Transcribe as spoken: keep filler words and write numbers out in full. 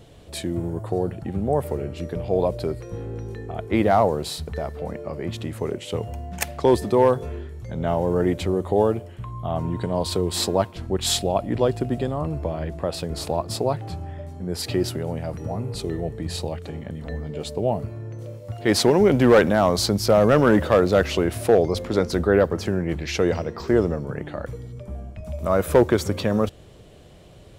To record even more footage. You can hold up to uh, eight hours at that point of H D footage. So close the door, and now we're ready to record. Um, you can also select which slot you'd like to begin on by pressing slot select. In this case, we only have one, so we won't be selecting any more than just the one. Okay, so what I'm going to do right now is, since our memory card is actually full, this presents a great opportunity to show you how to clear the memory card. Now I've focused the camera